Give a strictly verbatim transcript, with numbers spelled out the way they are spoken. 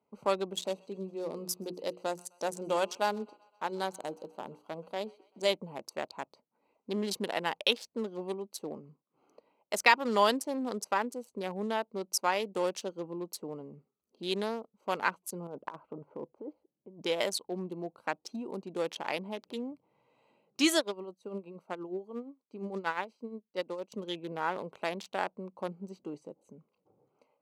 Folge beschäftigen wir uns mit etwas, das in Deutschland, anders als etwa in Frankreich, Seltenheitswert hat, nämlich mit einer echten Revolution. Es gab im neunzehnten und zwanzigsten Jahrhundert nur zwei deutsche Revolutionen. Jene von achtzehnhundertachtundvierzig, in der es um Demokratie und die deutsche Einheit ging. Diese Revolution ging verloren, die Monarchen der deutschen Regional- und Kleinstaaten konnten sich durchsetzen.